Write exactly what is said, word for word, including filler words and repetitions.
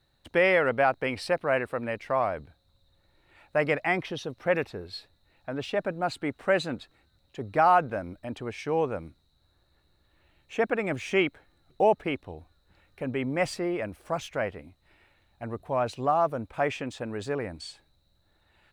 despair about being separated from their tribe. They get anxious of predators, and the shepherd must be present to guard them and to assure them. Shepherding of sheep or people can be messy and frustrating and requires love and patience and resilience.